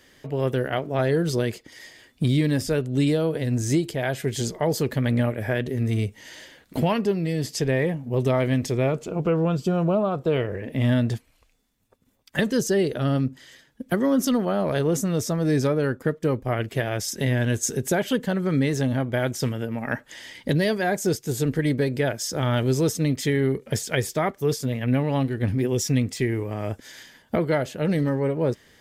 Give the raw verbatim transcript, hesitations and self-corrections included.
A couple other outliers like Unicid Leo and Zcash, which is also coming out ahead in the quantum news today. We'll dive into that. I hope everyone's doing well out there. And I have to say, um, every once in a while, I listen to some of these other crypto podcasts, and it's it's actually kind of amazing how bad some of them are. And they have access to some pretty big guests. Uh, I was listening to, I, I stopped listening. I'm no longer going to be listening to, uh, oh gosh, I don't even remember what it was.